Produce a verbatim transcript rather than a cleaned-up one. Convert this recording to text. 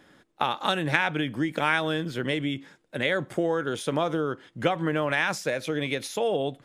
uh, uninhabited Greek islands or maybe an airport or some other government-owned assets are going to get sold